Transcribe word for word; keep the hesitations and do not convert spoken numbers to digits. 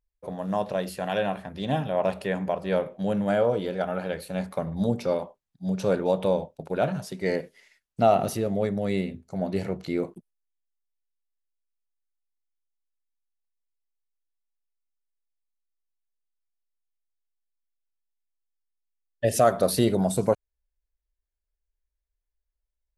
como no tradicional en Argentina. La verdad es que es un partido muy nuevo y él ganó las elecciones con mucho, mucho del voto popular. Así que nada, ha sido muy, muy como disruptivo. Exacto, sí, como súper.